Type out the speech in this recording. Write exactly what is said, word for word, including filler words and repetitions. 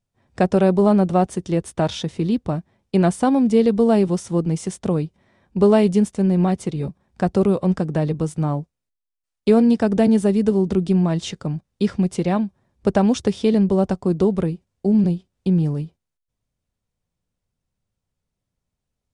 которая была на двадцать лет старше Филиппа и на самом деле была его сводной сестрой, была единственной матерью, которую он когда-либо знал. И он никогда не завидовал другим мальчикам, их матерям, потому что Хелен была такой доброй, умной и милой.